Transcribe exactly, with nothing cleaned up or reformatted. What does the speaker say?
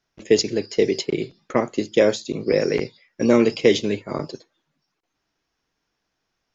physical activity, practiced jousting rarely, and only occasionally hunted.